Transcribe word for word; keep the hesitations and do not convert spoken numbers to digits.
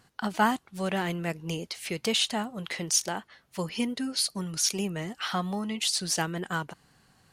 Awadh wurde ein Magnet für Dichter und Künstler, wo Hindus und Muslime harmonisch zusammenarbeiten.